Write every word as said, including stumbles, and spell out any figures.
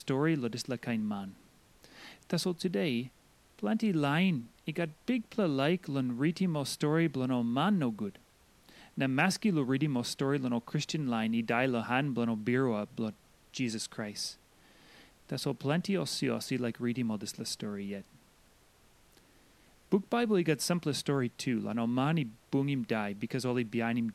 story Lodisla kain man. Tasol today, plenty line, it got big pla like lon riti mo story blono man no good. Na maski lo riti mo story lono Christian line i dai lo han blono birua blot Jesus Christ. Tasol plenty osiosi like riti mo disla story yet. Book Bible i got simple story too, lano mani bungim dai because oli bianim